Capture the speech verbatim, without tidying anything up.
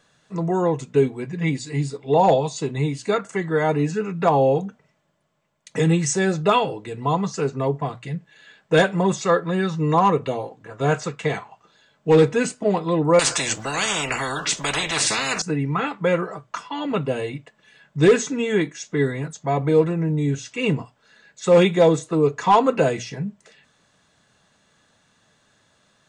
in the world to do with it. He's, he's at loss, and he's got to figure out, is it a dog? And he says dog, and Mama says, no, Pumpkin, that most certainly is not a dog. That's a cow. Well, at this point, little Rusty's brain hurts, but he decides that he might better accommodate this new experience by building a new schema. So he goes through accommodation.